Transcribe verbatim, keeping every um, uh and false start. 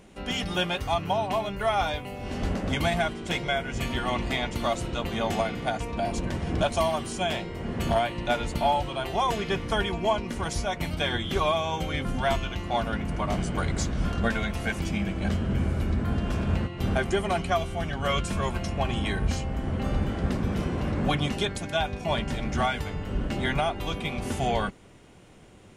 Speed limit on Mulholland Drive. You may have to take matters into your own hands, cross the double yellow line and pass the bastard. That's all I'm saying. All right, that is all that I... Whoa, we did thirty-one for a second there. Yo, we've rounded a corner and he's put on his brakes. We're doing fifteen again. I've driven on California roads for over twenty years. When you get to that point in driving, you're not looking for